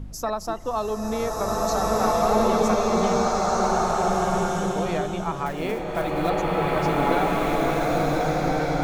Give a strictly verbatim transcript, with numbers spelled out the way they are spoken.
Salah satu alumni Pondok Nusantara yang saat ini, oh ya ini A H Y, tadi bilang sudah dikasih juga